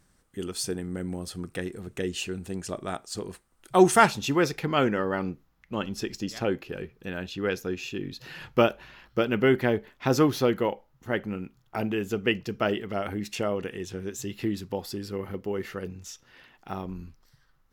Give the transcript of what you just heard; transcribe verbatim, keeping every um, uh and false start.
you'll have seen in Memoirs from a Gate of a Geisha and things like that, sort of old-fashioned. She wears a kimono around nineteen sixties yeah. Tokyo, you know, and she wears those shoes. But but Nobuko has also got pregnant, and there's a big debate about whose child it is, whether it's Ikuza boss's or her boyfriend's. Um,